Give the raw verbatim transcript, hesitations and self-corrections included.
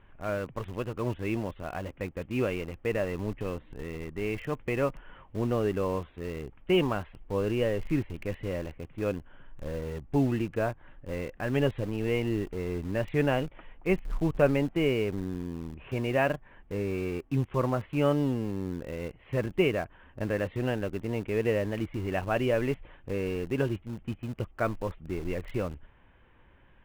a, por supuesto que aún seguimos a, a la expectativa y a la espera de muchos eh, de ellos, pero uno de los eh, temas, podría decirse, que hace a la gestión eh, pública, eh, al menos a nivel eh, nacional, es justamente mmm, generar eh, información eh, certera en relación a lo que tiene que ver el análisis de las variables eh, de los distintos campos de, de acción.